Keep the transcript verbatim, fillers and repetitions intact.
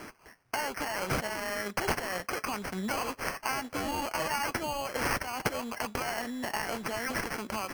Okay, so just a quick one from me. Um, the A I tool is starting again uh, in various different parts